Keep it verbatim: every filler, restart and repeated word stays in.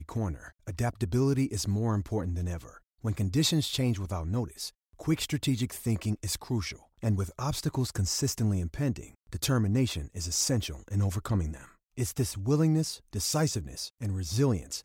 corner, adaptability is more important than ever. When conditions change without notice, quick strategic thinking is crucial. And with obstacles consistently impending, determination is essential in overcoming them. It's this willingness, decisiveness, and resilience